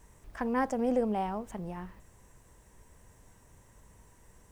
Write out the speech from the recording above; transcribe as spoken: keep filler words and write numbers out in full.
ครั้งหน้าจะไม่ลืมแล้วสัญญา